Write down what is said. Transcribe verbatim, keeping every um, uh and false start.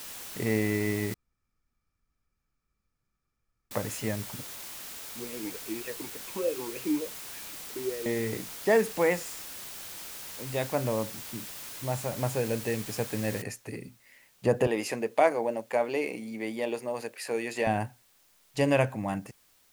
Eh, parecían como... Bueno, y decía como que todo el gobierno. Eh, ya después, ya cuando más, a- más adelante empecé a tener este ya televisión de pago, bueno, cable, y veía los nuevos episodios, ya, ya no era como antes.